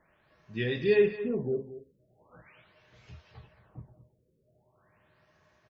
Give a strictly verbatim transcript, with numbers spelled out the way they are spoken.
The idea is still good.